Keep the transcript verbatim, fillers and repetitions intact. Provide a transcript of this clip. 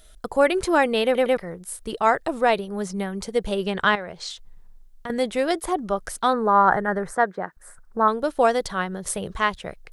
According to our native records, the art of writing was known to the pagan Irish, and the Druids had books on law and other subjects long before the time of Saint Patrick.